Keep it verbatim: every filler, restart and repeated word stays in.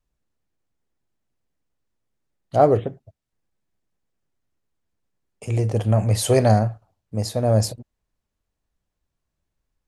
Ah, perfecto. El Eternauta, me suena, me suena, me suena.